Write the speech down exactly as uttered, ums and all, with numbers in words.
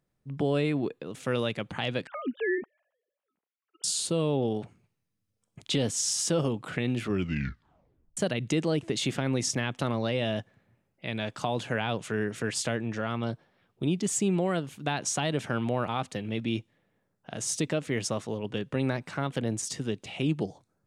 boy for like a private. So, just so cringeworthy. Said I did like that she finally snapped on Alea and uh, called her out for, for starting drama. We need to see more of that side of her more often. Maybe uh, stick up for yourself a little bit. Bring that confidence to the table.